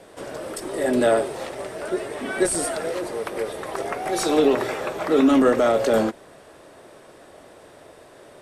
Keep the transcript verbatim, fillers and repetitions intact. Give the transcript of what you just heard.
And uh, this is this is a little little number about. Uh,